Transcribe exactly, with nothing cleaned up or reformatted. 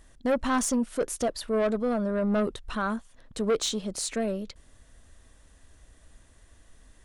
No passing footsteps were audible on the remote path to which she had strayed.